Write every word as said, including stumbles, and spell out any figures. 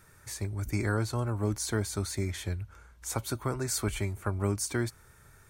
with the Arizona Roadster Association, subsequently switching from roadsters